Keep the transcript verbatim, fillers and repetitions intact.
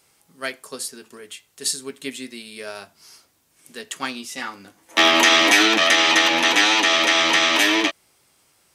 right close to the bridge. This is what gives you the uh, the twangy sound.